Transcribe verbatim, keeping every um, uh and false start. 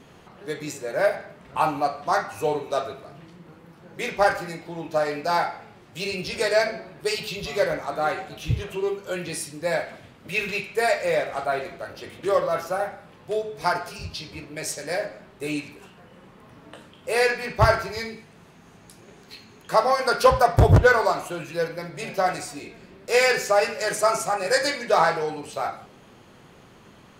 ve bizlere anlatmak zorundadırlar. Bir partinin kurultayında birinci gelen ve ikinci gelen aday ikinci turun öncesinde birlikte eğer adaylıktan çekiliyorlarsa bu parti içi bir mesele değildir. Eğer bir partinin kamuoyunda çok da popüler olan sözcülerinden bir tanesi eğer Sayın Ersan Saner'e de müdahale olursa